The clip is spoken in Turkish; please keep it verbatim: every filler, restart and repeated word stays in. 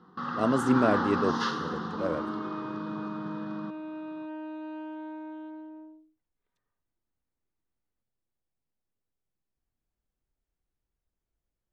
Ama Zimmer diye de okunmaktadır. Evet.